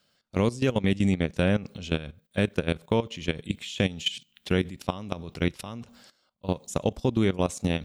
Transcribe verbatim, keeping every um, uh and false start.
Rozdielom jediným je ten, že é té ef, čiže Exchange Traded Fund alebo Trade Fund, sa obchoduje vlastne